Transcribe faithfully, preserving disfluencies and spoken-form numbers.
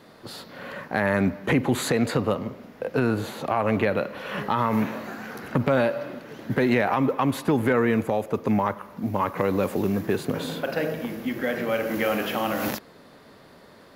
and people center them. Is, I don't get it. Um, but, but yeah, I'm, I'm still very involved at the mic micro level in the business. I take it you, you graduated from going to China and